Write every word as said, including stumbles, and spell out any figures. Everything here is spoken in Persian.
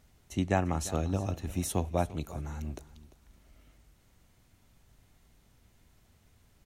تی در مسائل عاطفی صحبت می کنند.